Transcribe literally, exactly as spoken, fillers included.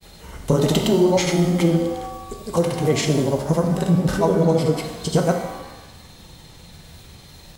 But the two Russian cultivation of her